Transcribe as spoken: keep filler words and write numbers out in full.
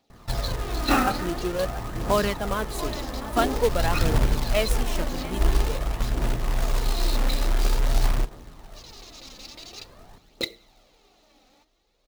اپنی جرأت اور اعتماد سے فن کو برابر ایسی شکل بھی دی ہے۔